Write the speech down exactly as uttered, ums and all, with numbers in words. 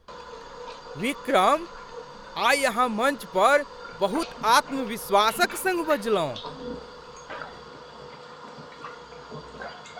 विक्रम! आइ अहाँ मञ्च पर बहुत आत्मविश्वासक सङ्ग बजलहुँ!